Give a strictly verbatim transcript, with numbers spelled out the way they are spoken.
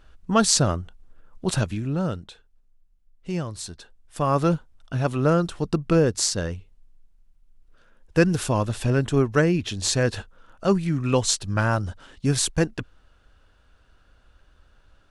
"My son, what have you learnt?" He answered, "Father, I have learnt what the birds say." Then the father fell into a rage and said, "Oh, you lost man, you have spent the